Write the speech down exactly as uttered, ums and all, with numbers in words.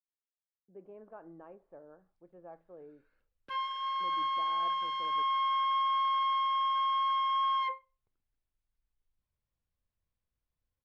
the game's gotten nicer, which is actually maybe bad for sort of a